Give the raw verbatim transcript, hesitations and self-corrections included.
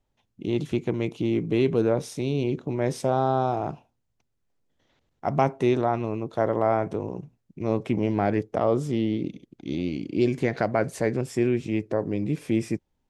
E ele fica meio que bêbado assim e começa a, a bater lá no, no cara lá do no Kimimaro e tal. E, e ele tinha acabado de sair de uma cirurgia e tal, bem difícil.